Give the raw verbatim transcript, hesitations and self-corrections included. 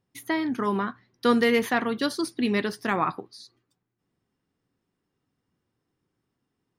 en Roma, donde desarrolló sus primeros trabajos.